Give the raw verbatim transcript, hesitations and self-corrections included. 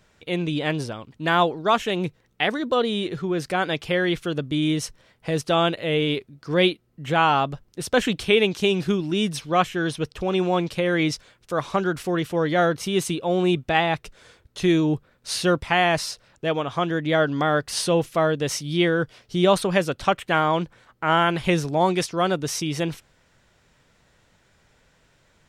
in the end zone. Now, rushing, everybody who has gotten a carry for the Bees has done a great job, especially Caden King, who leads rushers with twenty-one carries for one hundred forty-four yards. He is the only back to surpass that one hundred-yard mark so far this year. He also has a touchdown on his longest run of the season.